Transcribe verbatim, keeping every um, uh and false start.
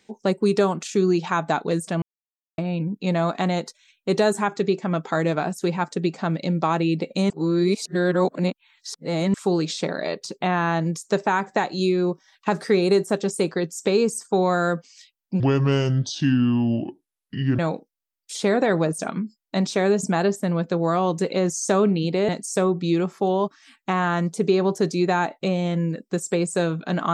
Like we don't truly have that wisdom, you know, and it, it does have to become a part of us. We have to become embodied in and fully share it. And the fact that you have created such a sacred space for women to, you know, share their wisdom and share this medicine with the world is so needed. It's so beautiful. And to be able to do that in the space of an